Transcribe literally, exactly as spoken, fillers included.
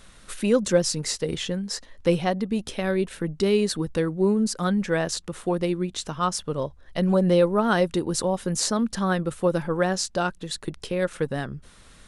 Field dressing stations, they had to be carried for days with their wounds undressed before they reached the hospital, and when they arrived it was often some time before the harassed doctors could care for them.